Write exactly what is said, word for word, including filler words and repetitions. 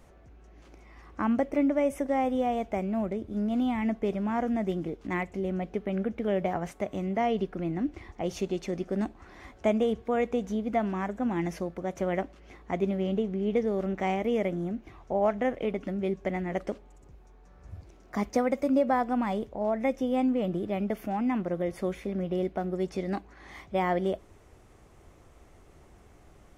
അമ്പത്തിരണ്ട് വയസ്സുകാരിയായ തന്നോട് ഇങ്ങനെയാണ് പെരുമാറുന്നതെങ്കിൽ നാട്ടിലെ മറ്റു പെൺകുട്ടികളുടെ അവസ്ഥ എന്തായിരിക്കുമെന്നും ഐശ്വര്യ ചോദിക്കുന്നു. തൻ്റെ ഇപ്പോഴത്തെ ജീവിത മാർഗമാണ് സോപ്പ് കച്ചവടം. അതിനുവേണ്ടി വീട് തോറും കയറിയിറങ്ങിയും ഓർഡർ എടുത്തും വിൽപ്പന നടത്തും. കച്ചവടത്തിന്റെ ഭാഗമായി ഓർഡർ ചെയ്യാൻ വേണ്ടി രണ്ട് ഫോൺ നമ്പറുകൾ സോഷ്യൽ മീഡിയയിൽ പങ്കുവച്ചിരുന്നു. രാവിലെ